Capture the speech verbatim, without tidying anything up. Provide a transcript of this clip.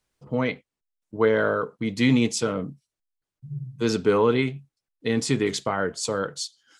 point where we do need some visibility into the expired certs.